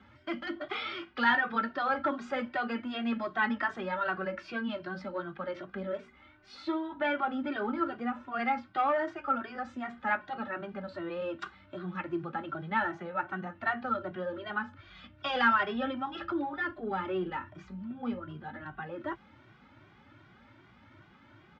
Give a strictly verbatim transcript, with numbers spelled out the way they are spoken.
Claro, por todo el concepto que tiene botánica se llama la colección y entonces, bueno, por eso, pero es súper bonito y lo único que tiene afuera es todo ese colorido así abstracto que realmente no se ve, es un jardín botánico ni nada, se ve bastante abstracto donde predomina más el amarillo limón y es como una acuarela, es muy bonito. Ahora la paleta.